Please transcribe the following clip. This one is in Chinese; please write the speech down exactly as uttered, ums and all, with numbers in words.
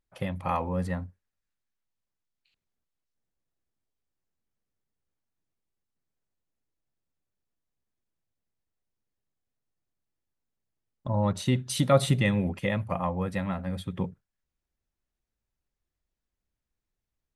can power 这样。哦，七七到七点五 km per hour 这样啦，那个速度。